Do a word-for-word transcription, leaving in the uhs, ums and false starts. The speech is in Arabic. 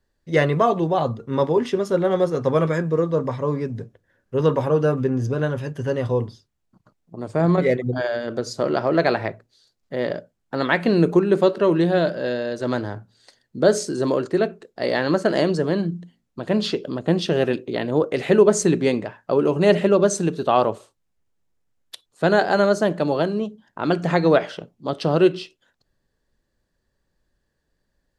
يعني بعض وبعض، ما بقولش مثلا ان انا مثلا، طب انا بحب رضا البحراوي جدا. رضا البحراوي ده بالنسبه لي انا في حته تانية خالص. انا فاهمك، يعني ب- آه بس هقول هقول لك على حاجه. آه انا معاك ان كل فتره وليها آه زمانها. بس زي ما قلت لك، آه، يعني مثلا ايام زمان ما كانش ما كانش غير ال- يعني هو الحلو بس اللي بينجح، او الاغنيه الحلوه بس اللي بتتعرف. فانا انا مثلا كمغني عملت حاجه وحشه ما اتشهرتش،